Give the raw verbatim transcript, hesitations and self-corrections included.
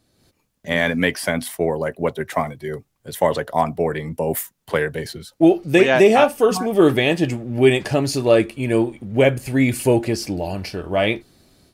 and it makes sense for like what they're trying to do as far as like onboarding both player bases. Well, they, yeah, they have first mover advantage when it comes to like, you know, Web three focused launcher, right?